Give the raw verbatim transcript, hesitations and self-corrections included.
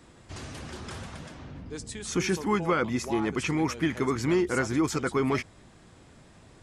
Существует два объяснения, почему у шпильковых змей развился такой мощный